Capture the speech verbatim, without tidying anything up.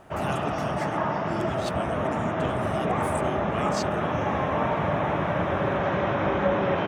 Catholic country, religious minority who don't have the full rights of their own.